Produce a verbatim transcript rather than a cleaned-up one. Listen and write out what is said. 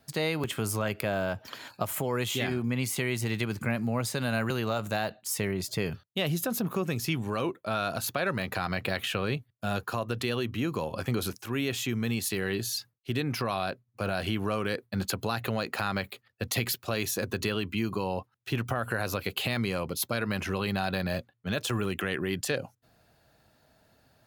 Day, which was like a a four issue yeah. miniseries that he did with Grant Morrison, and I really love that series too. Yeah, he's done some cool things. He wrote uh, a Spider-Man comic actually uh, called The Daily Bugle. I think it was a three issue miniseries. He didn't draw it, but uh, he wrote it, and it's a black and white comic that takes place at the Daily Bugle. Peter Parker has like a cameo, but Spider-Man's really not in it. I mean, that's a really great read too.